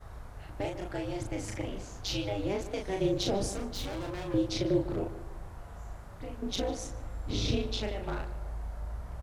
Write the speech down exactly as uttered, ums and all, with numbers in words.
Pentru că este scris, cine este credincios în cele mai mici lucruri, credincios și în cele mari.